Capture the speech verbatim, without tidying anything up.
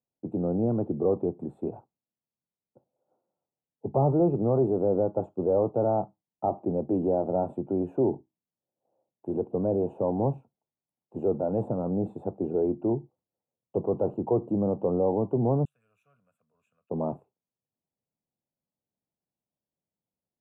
Επικοινωνία με την πρώτη Εκκλησία. Ο Παύλος γνώριζε βέβαια τα σπουδαιότερα από την επίγεια δράση του Ιησού. Τις λεπτομέρειες όμως, τις ζωντανές αναμνήσεις από τη ζωή του, το πρωταρχικό κείμενο των λόγων του, μόνο στα Ιεροσόλυμα θα μπορούσε να το μάθει.